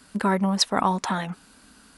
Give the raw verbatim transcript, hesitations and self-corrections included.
The garden was for all time.